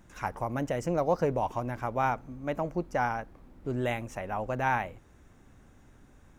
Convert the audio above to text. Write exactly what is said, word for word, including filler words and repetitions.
ขาดความมั่นใจซึ่งเราก็เคยบอกเขานะครับว่าไม่ต้องพูดจารุนแรงใส่เราก็ได้